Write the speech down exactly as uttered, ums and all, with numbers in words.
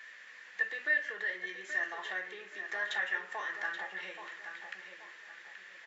The people included in the list are Law Shau Ping Peter, Chia Cheong Fook and Tan Tong Hye.